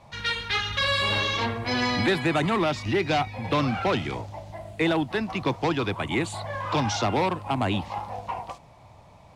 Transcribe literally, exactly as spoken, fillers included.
Desde Bañolas llega Don Pollo, el auténtico pollo de Pallés con sabor a maíz.